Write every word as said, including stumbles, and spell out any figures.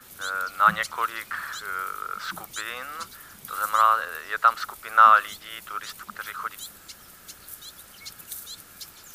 na několik skupin. To znamená, je tam skupina lidí, turistů, kteří chodí